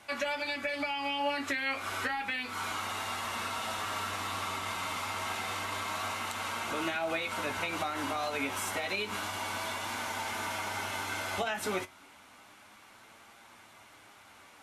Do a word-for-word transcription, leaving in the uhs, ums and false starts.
Dropping in ping pong, one, one, two, dropping. We'll now wait for the ping pong ball to get steadied. Blast it with